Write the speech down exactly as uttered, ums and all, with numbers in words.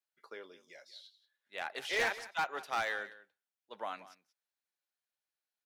Clearly, yes. Yeah, if Shaq if, got retired, LeBron